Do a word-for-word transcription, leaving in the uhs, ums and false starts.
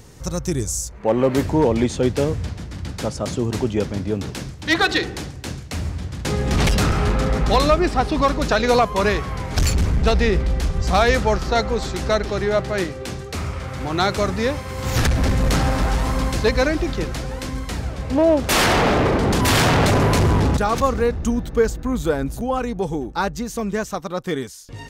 तीस पल्लवी को अली सहित ता शाशुघर को जीवा दिंतु ठीक अच्छे पल्लवी शाशुघर को चलीगला जदि साई वर्षा को स्वीकार करने मना कर दिए से गारंटी किए डाबर रेड टूथपेस्ट प्रेजेंट्स कुआरी बहु आज संध्या सातटा तीस।